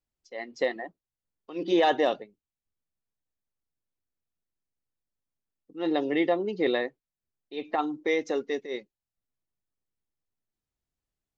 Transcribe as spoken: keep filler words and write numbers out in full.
चैन चैन है, उनकी यादें आती। तुमने लंगड़ी टांग नहीं खेला है? एक टांग पे चलते थे।